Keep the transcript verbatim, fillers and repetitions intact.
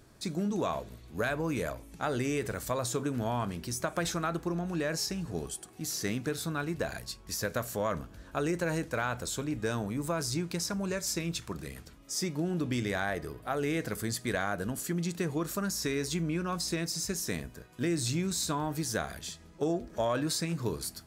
Segundo o álbum, Rebel Yell, a letra fala sobre um homem que está apaixonado por uma mulher sem rosto e sem personalidade. De certa forma, a letra retrata a solidão e o vazio que essa mulher sente por dentro. Segundo Billy Idol, a letra foi inspirada num filme de terror francês de mil novecentos e sessenta, Les Yeux Sans Visage, ou Olhos Sem Rosto.